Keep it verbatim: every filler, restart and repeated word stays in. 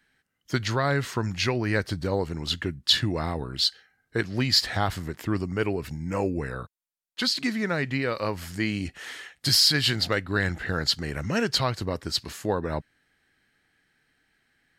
The drive from Joliet to Delavan was a good two hours, at least half of it through the middle of nowhere. Just to give you an idea of the decisions my grandparents made, I might have talked about this before, but I'll